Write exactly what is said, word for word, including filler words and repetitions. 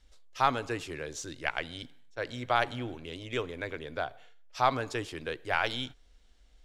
他们这群人是牙医，在一八一五年、一六年那个年代，他们这群的牙医